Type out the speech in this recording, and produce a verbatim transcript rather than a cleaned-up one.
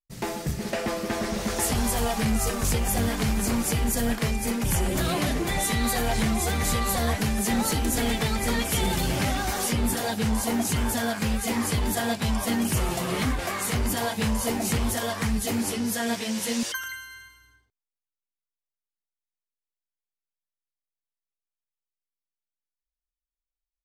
Simsalabim-sim, simsalabim-sim, simsalabim-sim, simsalabim-sim, simsalabim-sim, simsalabim-sim, simsalabim-sim, simsalabim-sim, simsalabim-sim, simsalabim-sim, simsalabim-sim, simsalabim-sim.